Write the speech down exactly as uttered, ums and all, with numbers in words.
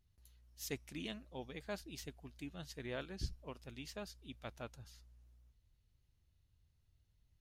Se crían ovejas y se cultivan cereales, hortalizas y patatas.